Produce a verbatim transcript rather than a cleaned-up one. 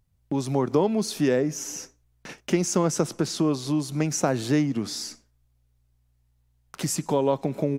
Os mordomos fiéis. Quem são essas pessoas? Os mensageiros que se colocam com